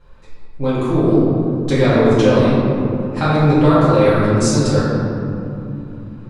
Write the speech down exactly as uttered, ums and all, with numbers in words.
When cool, together with jelly, having the dark layer in the center.